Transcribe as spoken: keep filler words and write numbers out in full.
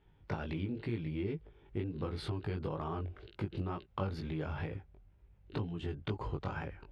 تعلیم کے لیے ان برسوں کے دوران کتنا قرض لیا ہے تو مجھے دکھ ہوتا ہے۔